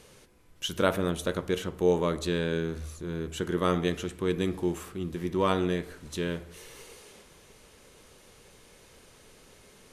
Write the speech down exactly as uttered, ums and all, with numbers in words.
Przytrafia nam się taka pierwsza połowa, gdzie przegrywałem większość pojedynków indywidualnych, gdzie